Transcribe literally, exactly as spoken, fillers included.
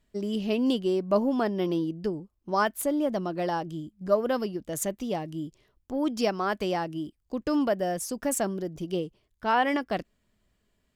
ಅಲ್ಲಿ ಹೆಣ್ಣಿಗೆ ಬಹುಮನ್ನಣೆಯಿದ್ದು ವಾತ್ಸಲ್ಯದ ಮಗಳಾಗಿ ಗೌರವಯುತ ಸತಿಯಾಗಿ ಪೂಜ್ಯ ಮಾತೆಯಾಗಿ ಕುಟುಂಬದ ಸುಖ ಸಮೃದ್ಧಿಗೆ ಕಾರಣಕರ್ತೆಯಾಗಿ